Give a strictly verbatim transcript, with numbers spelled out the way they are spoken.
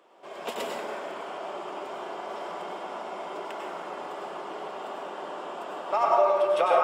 Not going to die.